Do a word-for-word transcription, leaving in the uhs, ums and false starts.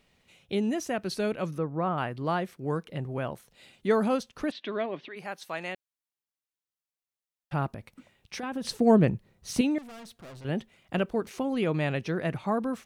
In this episode of The Ride, Life, Work, and Wealth, your host, Chris Dureau of Three Hats Financial. Topic, Travis Foreman, Senior Vice President and a Portfolio Manager at Harbor